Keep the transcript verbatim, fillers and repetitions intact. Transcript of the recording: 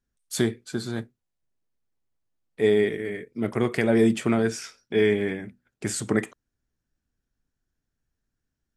Sí, sí, sí, sí. Eh, me acuerdo que él había dicho una vez eh, que se supone que